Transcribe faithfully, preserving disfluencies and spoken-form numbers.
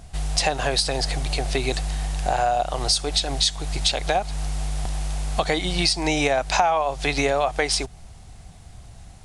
ten host names can be configured uh, on the switch. Let me just quickly check that. Okay, using the uh, power of video, I basically